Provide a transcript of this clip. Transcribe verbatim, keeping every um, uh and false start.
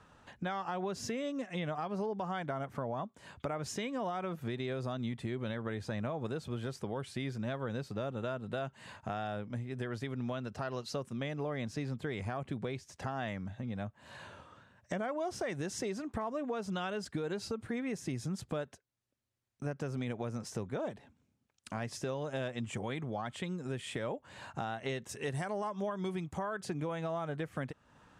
Now, I was seeing, you know, I was a little behind on it for a while, but I was seeing a lot of videos on YouTube and everybody saying, oh, well, this was just the worst season ever, and this da da da da da. Uh, there was even one that titled itself The Mandalorian Season three, How to Waste Time, you know. And I will say this season probably was not as good as the previous seasons, but that doesn't mean it wasn't still good. I still uh, enjoyed watching the show. Uh, it, it had a lot more moving parts and going a lot of different